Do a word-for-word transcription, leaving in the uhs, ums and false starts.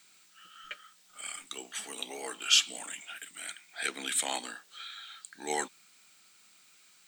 uh, go before the Lord this morning. Amen. Heavenly Father, Lord,